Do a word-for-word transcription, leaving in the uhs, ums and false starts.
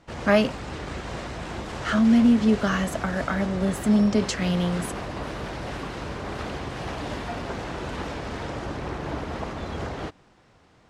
right? How many of you guys are, are listening to trainings